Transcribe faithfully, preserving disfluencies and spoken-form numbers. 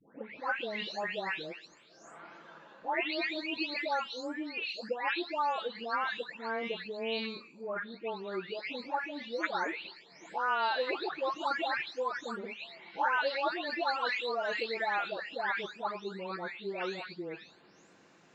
Second of brackets. As you're thinking to yourself, Angie, basketball is not the kind of game where people really get concussions. You're right. Uh, it was a full contact sport for me. Uh, it wasn't until high school that I figured out that track was probably more my speed. All you have to do is